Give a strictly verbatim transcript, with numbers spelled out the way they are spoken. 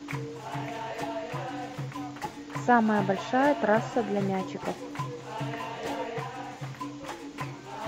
Самая большая трасса для мячиков.